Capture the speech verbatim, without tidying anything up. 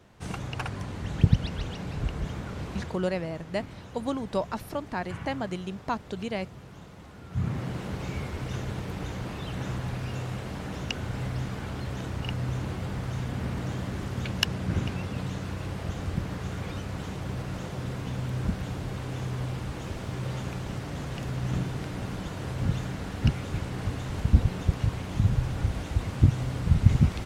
Il colore verde, ho voluto affrontare il tema dell'impatto diretto